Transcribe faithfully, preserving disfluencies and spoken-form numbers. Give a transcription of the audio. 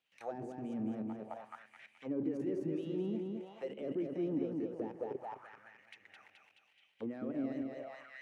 Bless me in my life. I know, does this mean that everything goes exactly? You know, and